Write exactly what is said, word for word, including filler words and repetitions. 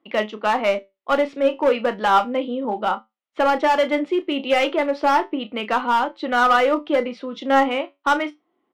कर चुका है और इसमें कोई बदलाव नहीं होगा। समाचार एजेंसी पीटीआई के अनुसार पीठ ने कहा, चुनाव आयोग की अधिसूचना है, हम इस